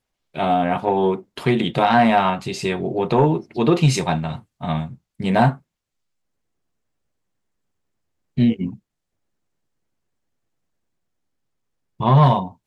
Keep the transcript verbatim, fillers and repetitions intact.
呃，然后推理断案呀这些，我我都我都挺喜欢的。嗯，你呢？嗯，哦。